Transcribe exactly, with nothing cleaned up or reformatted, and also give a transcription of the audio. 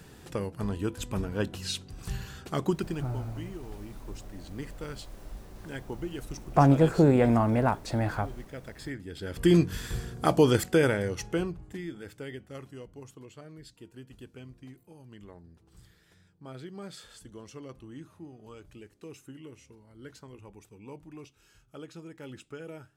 Ο Παναγιώτης Παναγάκης. Ακούτε την εκπομπή «Ο ήχος της νύχτας», μια εκπομπή για αυτούς που ตอนนี้ก็คือยังนอนไม่หลับใช่ไหมครับ ταξίδια σε αυτήν από Δευτέρα έως Πέμπτη, Δευτέρα και Τετάρτη ο Απόστολος Άνης και Τρίτη και Πέμπτη ο Μιλών. Μαζί μας στην κονσόλα του ήχου ο εκλεκτός φίλος, ο Αλέξανδρος Αποστολόπουλος. Αλέξανδρε, καλησπέρα.